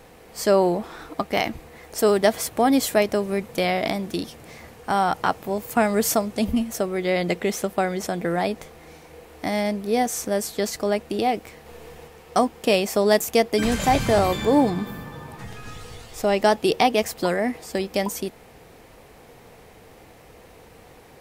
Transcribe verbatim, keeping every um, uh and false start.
So, okay. So, the spawn is right over there, and the uh, apple farm or something is over there, and the crystal farm is on the right. And yes, let's just collect the egg. Okay, so let's get the new title. Boom! So I got the Egg Explorer, so you can see